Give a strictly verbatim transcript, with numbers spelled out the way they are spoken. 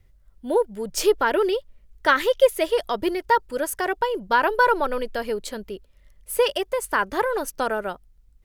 ମୁଁ ବୁଝିପାରୁନି କାହିଁକି ସେହି ଅଭିନେତା ପୁରସ୍କାର ପାଇଁ ବାରମ୍ବାର ମନୋନୀତ ହେଉଛନ୍ତି। ସେ ଏତେ ସାଧାରଣ ସ୍ତରର।